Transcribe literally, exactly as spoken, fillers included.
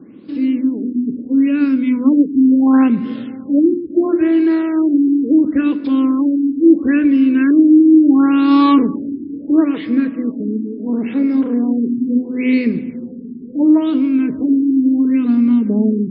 والقيام والقيام وانقذنا منه تقربك من النار برحمتك يا أرحم الراحمين. اللهم صل على رمضان.